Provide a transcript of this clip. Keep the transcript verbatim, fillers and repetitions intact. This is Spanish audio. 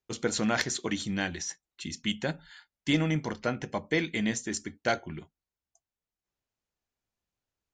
Los personajes originales, Chispita, tiene un importante papel en este espectáculo.